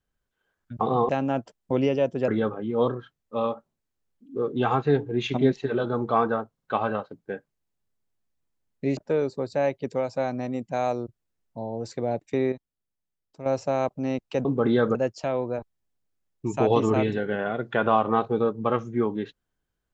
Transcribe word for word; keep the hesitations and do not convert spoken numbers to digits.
हाँ हाँ, केदारनाथ हो लिया जाए तो बढ़िया ज्यादा। भाई। और अ, यहाँ से हम ऋषिकेश से अलग हम कहाँ जा कहाँ जा सकते हैं? इस तो सोचा है कि थोड़ा सा नैनीताल, और उसके बाद फिर थोड़ा सा अपने के हम बढ़िया, ज़्यादा अच्छा होगा। साथ बहुत ही बढ़िया साथ जगह है यार, केदारनाथ में तो बर्फ भी होगी।